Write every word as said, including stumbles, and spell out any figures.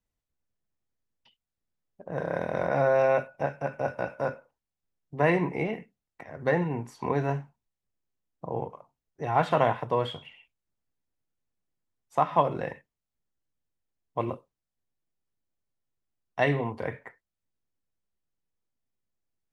آه آه آه آه آه. آه. باين ايه؟ باين اسمه ايه ده؟ هو يا عشرة يا حداشر. صح ولا ايه؟ والله. ايوه متأكد.